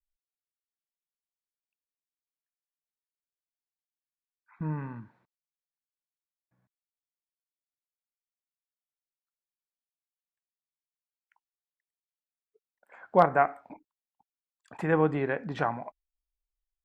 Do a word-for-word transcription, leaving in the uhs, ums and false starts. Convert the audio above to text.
Mm. Guarda, ti devo dire, diciamo,